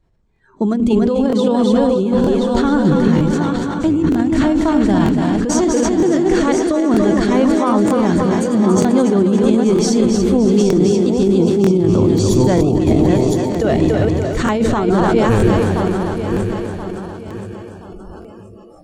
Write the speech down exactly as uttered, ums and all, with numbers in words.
我们顶多会说没有他很开放，哎，你蛮开放的，可是这个开中文的开放这两个字好像又有一点点是负面的，一点点负面的东西在里面。对，开放的，对啊，开放的。